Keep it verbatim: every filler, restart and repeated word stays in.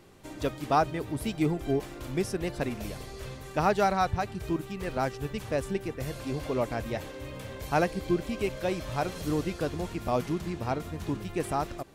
जबकि बाद में उसी गेहूं को मिस्र ने खरीद लिया। कहा जा रहा था कि तुर्की ने राजनीतिक फैसले के तहत गेहूं को लौटा दिया है। हालांकि तुर्की के कई भारत विरोधी कदमों के बावजूद भी भारत ने तुर्की के साथ